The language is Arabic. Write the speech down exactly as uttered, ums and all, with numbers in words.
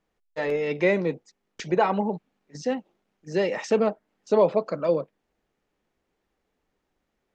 آه، جامد، مش بيدعمهم. ازاي؟ ازاي احسبها؟ احسبها وفكر الاول.